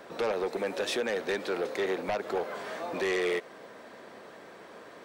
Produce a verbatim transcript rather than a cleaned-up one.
Todas las documentaciones dentro de lo que es el marco de